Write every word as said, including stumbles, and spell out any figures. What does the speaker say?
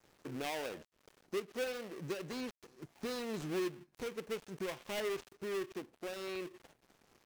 knowledge. They claimed that these things would take a person to a higher spiritual plane,